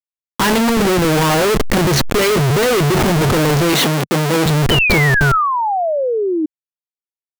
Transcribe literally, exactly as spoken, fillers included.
Animals in the wild can display very different vocalizations from those in captivity.